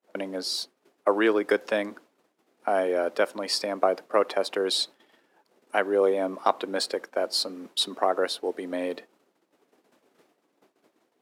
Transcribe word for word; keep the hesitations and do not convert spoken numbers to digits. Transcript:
happening is a really good thing. I uh, definitely stand by the protesters. I really am optimistic that some, some progress will be made.